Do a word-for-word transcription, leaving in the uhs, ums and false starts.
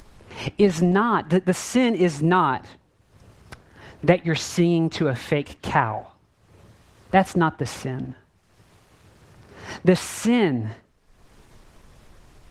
is not, that the sin is not that you're singing to a fake cow. That's not the sin. The sin